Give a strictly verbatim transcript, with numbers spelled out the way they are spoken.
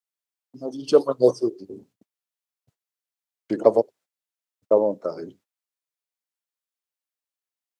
A gente amanhece aqui. Fica à vo fica à vontade.